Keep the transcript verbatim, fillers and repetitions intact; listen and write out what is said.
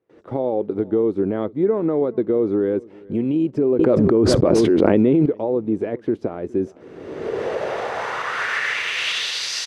called the Gozer. Now, if you don't know what the Gozer is, you need to look up Ghostbusters. I named all of these exercises